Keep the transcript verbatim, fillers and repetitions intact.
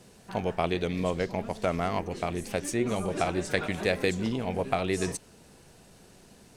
On va parler de mauvais comportement, on va parler de fatigue, on va parler de facultés affaiblies, on va parler de